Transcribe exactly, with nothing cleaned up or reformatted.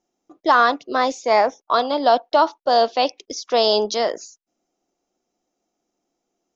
Plant myself on a lot of perfect strangers.